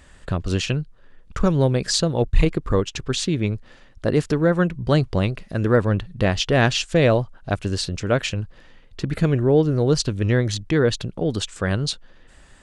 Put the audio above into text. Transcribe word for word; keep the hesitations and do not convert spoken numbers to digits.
Composition. Twemlow makes some opaque approach to perceiving that if the Reverend blank blank and the Reverend dash dash fail after this introduction to become enrolled in the list of Veneering's dearest and oldest friends,